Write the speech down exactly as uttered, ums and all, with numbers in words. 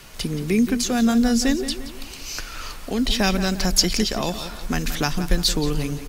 Winkel zueinander sind. Und ich habe dann tatsächlich auch meinen flachen Benzolring.